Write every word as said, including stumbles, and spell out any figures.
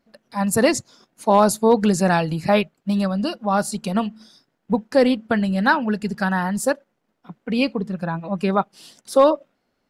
Answer is பாஸ்போகிளிசரால்டிஹைட். நீங்கள் வந்து வாசிக்கணும், புக்கை ரீட் பண்ணிங்கன்னா உங்களுக்கு இதுக்கான ஆன்சர் அப்படியே கொடுத்துருக்குறாங்க. ஓகேவா? ஸோ